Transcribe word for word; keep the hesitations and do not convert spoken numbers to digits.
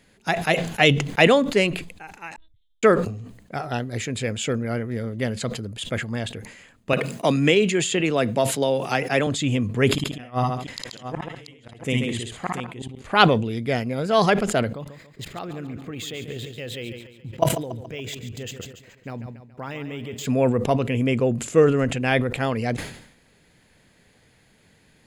I, I, I, I don't think I'm certain. I, I shouldn't say I'm certain. I, you know, again, it's up to the special master. But a major city like Buffalo, I, I don't see him breaking it off. I think is, think is probably, again, you know, it's all hypothetical, is probably going to be pretty safe as, as a Buffalo-based district. Now, Brian may get some more Republican. He may go further into Niagara County. I'd,